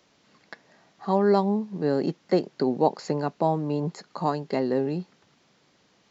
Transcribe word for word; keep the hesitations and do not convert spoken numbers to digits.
how long will it take to walk Singapore Mint Coin Gallery